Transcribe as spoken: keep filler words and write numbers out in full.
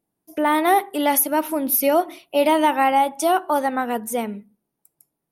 És plana i la seva funció era de garatge o de magatzem.